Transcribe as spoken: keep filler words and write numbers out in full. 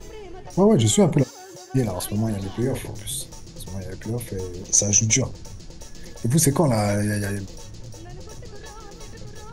Ouais, ouais, je suis un peu là. là. En ce moment, il y a les playoffs en plus. En ce moment, il y a les playoffs et ça joue dur. Et vous, c'est quand là? Il y a- il y a-